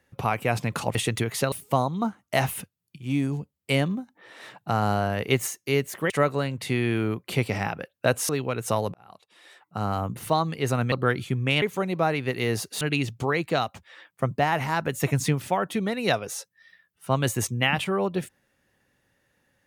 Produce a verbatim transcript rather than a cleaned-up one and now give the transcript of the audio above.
podcast named called Mission to Excel. F U M, F U M. Uh, it's it's great struggling to kick a habit. That's really what it's all about. Um, F U M is on a celebrate humanity for anybody that is society's breakup from bad habits that consume far too many of us. F U M is this natural def-